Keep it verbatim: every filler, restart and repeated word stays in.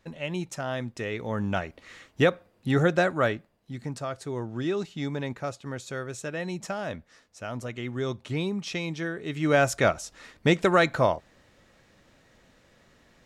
Anytime, day or night. Yep, you heard that right. You can talk to a real human in customer service at any time. Sounds like a real game changer if you ask us. Make the right call.